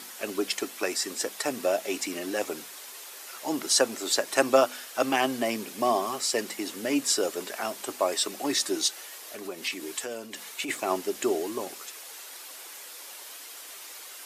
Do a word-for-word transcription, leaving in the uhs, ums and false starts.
and which took place in September eighteen eleven. On the seventh of September, a man named Ma sent his maidservant out to buy some oysters, and when she returned, she found the door locked.